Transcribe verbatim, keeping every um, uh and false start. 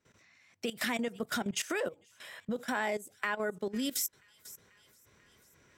they kind of become true because our beliefs